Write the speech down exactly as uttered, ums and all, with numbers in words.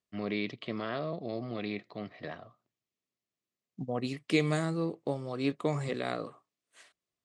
¿Morir quemado o morir congelado? ¿Morir quemado o morir congelado?